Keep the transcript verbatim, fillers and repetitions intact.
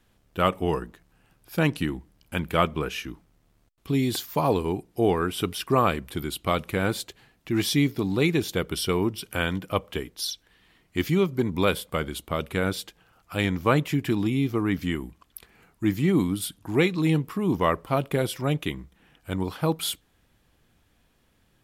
dot org. Thank you, and God bless you. Please follow or subscribe to this podcast to receive the latest episodes and updates. If you have been blessed by this podcast, I invite you to leave a review. Reviews greatly improve our podcast ranking and will help spread